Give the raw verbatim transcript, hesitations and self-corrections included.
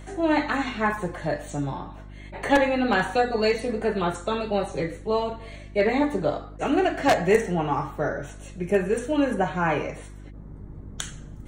At this point, I have to cut some off. Cutting into my circulation because my stomach wants to explode. Yeah, they have to go. I'm gonna cut this one off first because this one is the highest.